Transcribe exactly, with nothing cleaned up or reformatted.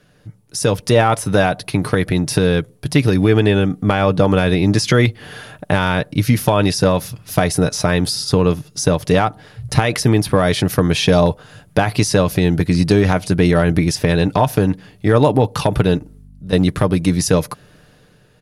self-doubt that can creep into particularly women in a male-dominated industry. Uh, if you find yourself facing that same sort of self-doubt, take some inspiration from Michelle, back yourself in, because you do have to be your own biggest fan, and often you're a lot more competent than you probably give yourself